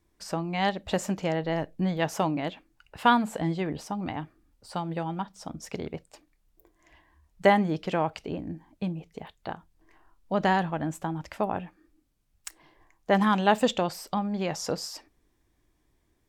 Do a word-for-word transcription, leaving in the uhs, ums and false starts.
Sånger presenterade nya sånger. Fanns en julsång med som Jan Mattsson skrivit. Den gick rakt in i mitt hjärta och där har den stannat kvar. Den handlar förstås om Jesus.